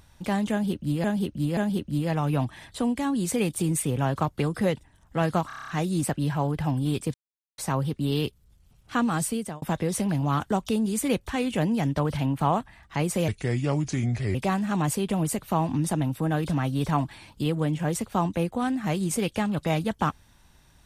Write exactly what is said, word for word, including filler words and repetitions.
間將協議將協議將協議嘅內容送交以色列戰時內閣表決，內閣喺二十二號同意接受協議。哈馬斯就發表聲明話，樂見以色列批准人道停火，喺四日嘅休戰期間，哈馬斯將會釋放五十名婦女同埋兒童，以換取釋放被關喺以色列監獄嘅一百